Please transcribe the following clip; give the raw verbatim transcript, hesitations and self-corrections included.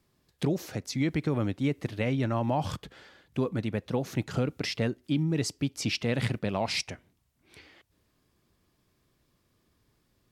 Darauf hat es Übungen, wenn man die der Reihe nach macht, tut man die betroffene Körperstelle immer ein bisschen stärker belasten.